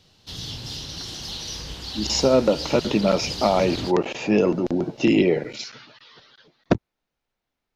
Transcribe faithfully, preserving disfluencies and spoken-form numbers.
He saw that Fatima's eyes were filled with tears.